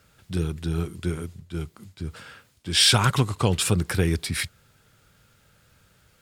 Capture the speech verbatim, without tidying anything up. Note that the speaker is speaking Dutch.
de, de, de, de, de, de zakelijke kant van de creativiteit.